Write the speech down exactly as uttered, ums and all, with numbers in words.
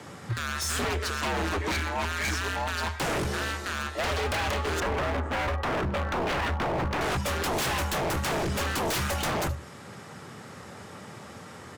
Switch on the beat. Everybody get your work.